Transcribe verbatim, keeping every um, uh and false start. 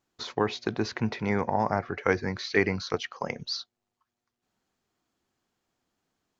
was forced to discontinue all advertising stating such claims.